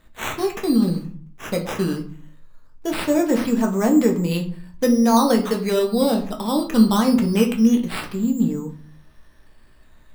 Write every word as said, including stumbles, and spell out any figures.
Certainly, said she. The service you have rendered me, the knowledge of your worth, all combine to make me esteem you.